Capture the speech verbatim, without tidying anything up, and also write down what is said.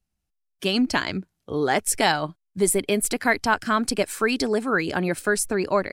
Game time. Let's go. Visit instacart dot com to get free delivery on your first three orders